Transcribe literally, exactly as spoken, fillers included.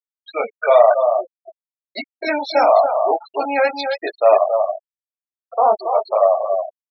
一遍さ、ロフトに会いに来てさ、カードがさ、